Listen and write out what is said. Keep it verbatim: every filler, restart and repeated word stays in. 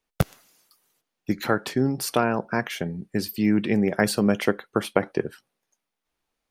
The cartoon-style action is viewed in the isometric perspective.